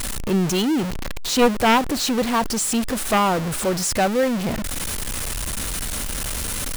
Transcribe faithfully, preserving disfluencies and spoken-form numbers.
Indeed, she had thought that she would have to seek afar before discovering him.